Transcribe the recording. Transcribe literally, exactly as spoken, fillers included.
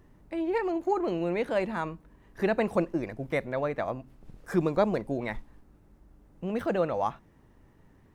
ไอ้เหี้ยมึงพูดเหมือนมึงไม่เคยทำคือถ้าเป็นคนอื่นนะกูเก็ตนะเว้ยแต่ว่าคือมึงก็เหมือนกูไงมึงไม่เคยโดนเหรอวะ